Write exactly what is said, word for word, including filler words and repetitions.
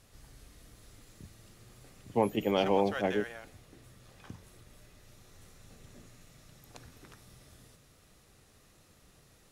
There's one peek in that hole, right there, yeah.